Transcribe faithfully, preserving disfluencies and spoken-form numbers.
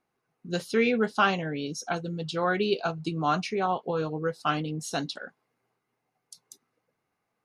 The three refineries are the majority of the Montreal oil refining centre.